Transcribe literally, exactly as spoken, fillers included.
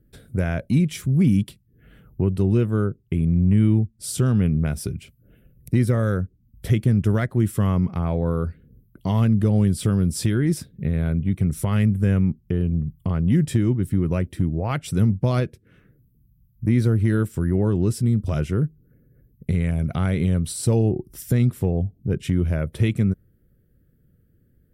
that each week will deliver a new sermon message. These are taken directly from our ongoing sermon series, and you can find them in on YouTube if you would like to watch them, but these are here for your listening pleasure, and I am so thankful that you have taken